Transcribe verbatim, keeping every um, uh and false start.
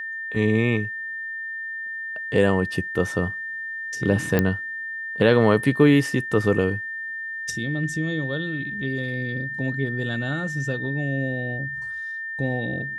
Eh, era muy chistoso la Sí, escena. Era como épico y chistoso a la vez. sí, más encima igual, eh, como que de la nada se sacó como, como